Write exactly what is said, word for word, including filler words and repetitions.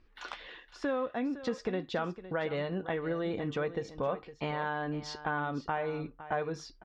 So I'm so just going to jump right in. I really enjoyed this book, and um, I I was